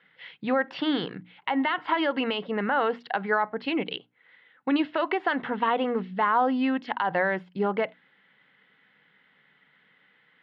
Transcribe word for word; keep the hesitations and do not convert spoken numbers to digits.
your team, and that's how you'll be making the most of your opportunity. When you focus on providing value to others, you'll get